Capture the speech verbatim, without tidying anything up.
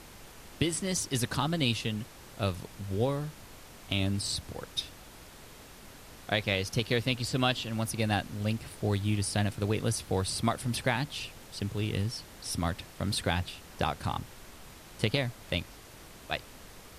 Business is a combination of war and sport. All right, guys, take care. Thank you so much. And once again, that link for you to sign up for the waitlist for Smart from Scratch simply is smart from scratch dot com. Take care. Thanks.